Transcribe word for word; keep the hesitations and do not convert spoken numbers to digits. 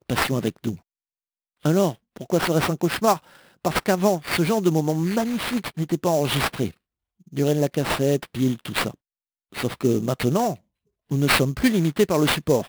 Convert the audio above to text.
passion avec nous. Alors, pourquoi serait-ce un cauchemar? Parce qu'avant, ce genre de moment magnifique n'était pas enregistré. Durée de la cassette, pile, tout ça. Sauf que maintenant, nous ne sommes plus limités par le support.